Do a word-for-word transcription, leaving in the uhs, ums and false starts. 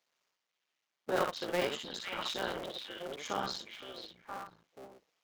My observations concerned atrocities.